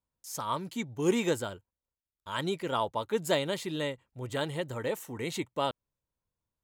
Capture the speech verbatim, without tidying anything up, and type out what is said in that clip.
सामकी बरी गजाल! आनीक रावपाकच जायनाशिल्लें म्हज्यान हे धडे फुडें शिकपाक.